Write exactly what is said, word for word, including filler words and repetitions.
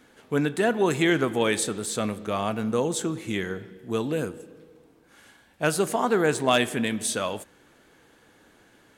when the dead will hear the voice of the Son of God, and those who hear will live. As the Father has life in himself,